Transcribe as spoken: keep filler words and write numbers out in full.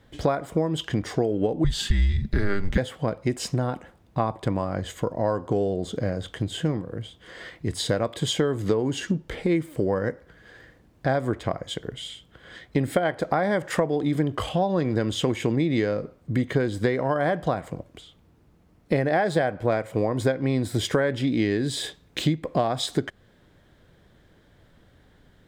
Platforms control what we see, and guess what? It's not optimized for our goals as consumers. It's set up to serve those who pay for it, advertisers. In fact, I have trouble even calling them social media because they are ad platforms. And as ad platforms, that means the strategy is keep us, the